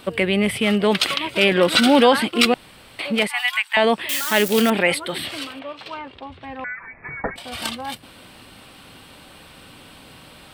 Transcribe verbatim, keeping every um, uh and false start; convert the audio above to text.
lo que viene siendo eh, los muros, y bueno, ya se han detectado algunos restos.